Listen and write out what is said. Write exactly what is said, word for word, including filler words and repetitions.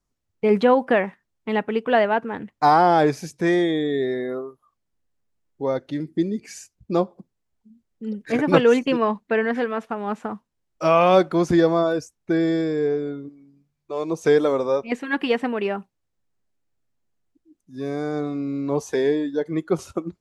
del Joker en la película de Batman. Ah, es este Joaquín Phoenix, ¿no? Mm, Ese fue No el sé. último, pero no es el más famoso. Ah, ¿cómo se llama este? No, no sé, la verdad. Es uno que ya se murió. Ya no sé, Jack Nicholson.